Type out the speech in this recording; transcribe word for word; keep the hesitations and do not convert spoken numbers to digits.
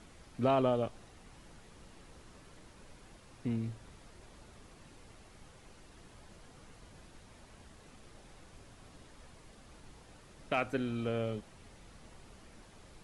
لا لا لا. مم. بتاعت ال